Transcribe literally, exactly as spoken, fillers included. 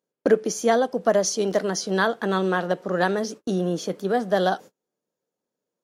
Propiciar la cooperació internacional en el marc de programes i iniciatives de la